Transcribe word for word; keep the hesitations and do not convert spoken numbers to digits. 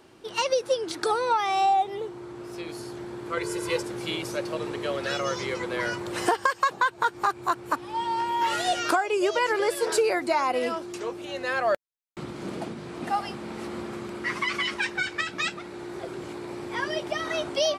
Everything's gone. Sue's, Cardi says he has to pee, so I told him to go in that R V over there. Cardi, you better listen to your daddy. Go pee in that R V. Kobe. Oh, Kobe, pee.